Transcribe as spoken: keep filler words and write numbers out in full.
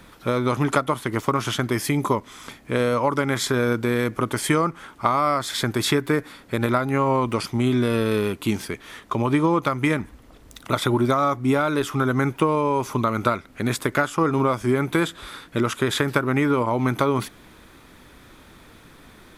del dos mil catorce, que fueron sesenta y cinco eh, órdenes eh, de protección, a sesenta y siete en el año dos mil quince. Como digo, también la seguridad vial es un elemento fundamental. En este caso, el número de accidentes en los que se ha intervenido ha aumentado un